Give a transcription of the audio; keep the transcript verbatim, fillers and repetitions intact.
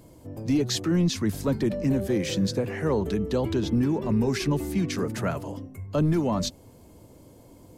The experience reflected innovations that heralded Delta's new emotional future of travel. A nuanced